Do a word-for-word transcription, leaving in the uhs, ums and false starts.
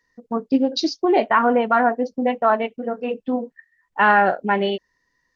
ভর্তি হচ্ছে স্কুলে, তাহলে এবার হয়তো স্কুলের টয়লেট গুলোকে একটু আহ মানে